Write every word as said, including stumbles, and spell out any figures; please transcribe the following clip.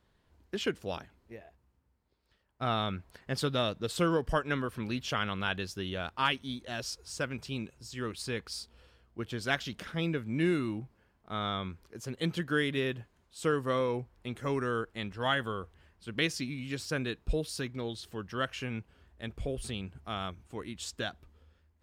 This should fly. Yeah. Um, and so the, the servo part number from Leadshine on that is the uh, I E S seventeen oh six, which is actually kind of new. Um, it's an integrated servo, encoder, and driver. So basically, you just send it pulse signals for direction and pulsing uh, for each step.